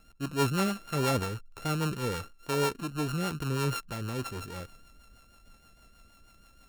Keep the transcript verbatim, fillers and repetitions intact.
It was not, however, common air, for it was not diminished by nitrous air.